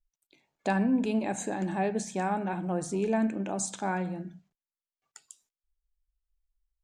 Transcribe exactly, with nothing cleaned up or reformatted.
Dann ging er für ein halbes Jahr nach Neuseeland und Australien.